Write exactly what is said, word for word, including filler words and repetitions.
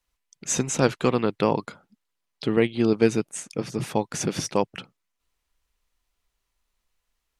Since I've gotten a dog, the regular visits of the fox have stopped.